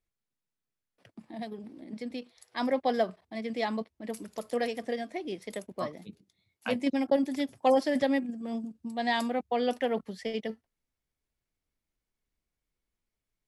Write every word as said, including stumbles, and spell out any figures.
ଯେମିତି ଆମର ପଲ୍ଲବ ମାନେ ଯେମିତି ଆମ୍ବ ପତ୍ର ଏକାଥରେ ନଥାଏ କି ସେଟାକୁ କୁହାଯାଏ। ଓକେ। ଯେମିତି ଆଜ୍ଞା। ମନେ କରନ୍ତୁ ଯେ କଳସରେ ଆମେ ମାନେ ଆମର ପଲ୍ଲବଟା ରଖୁ ସେଇଟାକୁ